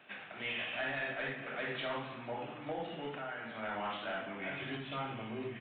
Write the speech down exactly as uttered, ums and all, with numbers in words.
I mean, I had I I jumped multiple multiple times when I watched that movie. That's a good sign of a movie.